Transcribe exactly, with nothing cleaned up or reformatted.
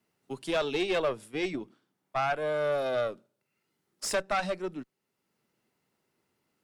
Porque a lei ela veio para setar a regra do jogo.